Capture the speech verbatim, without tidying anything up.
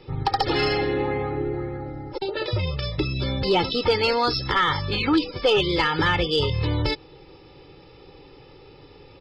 Y aquí tenemos a Luis de la Margue.